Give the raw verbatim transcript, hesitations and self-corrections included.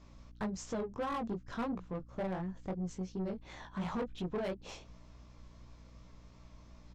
"I'm so glad you've come before Clara," said Missus Hewitt. "I hoped you would.